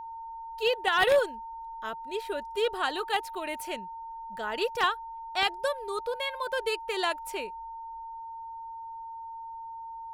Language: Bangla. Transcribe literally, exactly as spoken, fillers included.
কি দারুণ! আপনি সত্যিই ভালো কাজ করেছেন। গাড়িটা একদম নতুনের মতো দেখতে লাগছে!